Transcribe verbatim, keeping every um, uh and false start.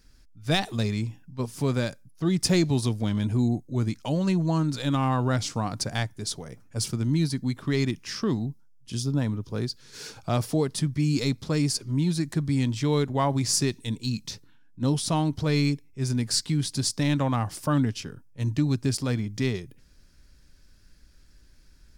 that lady, but for that three tables of women who were the only ones in our restaurant to act this way. As for the music, we created True, which is the name of the place, uh, for it to be a place music could be enjoyed while we sit and eat. No song played is an excuse to stand on our furniture and do what this lady did.